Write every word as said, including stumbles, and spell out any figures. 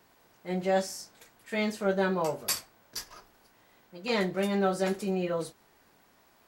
and just transfer them over. Again, bringing those empty needles